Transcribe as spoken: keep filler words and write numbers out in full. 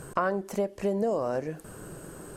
entreprenör,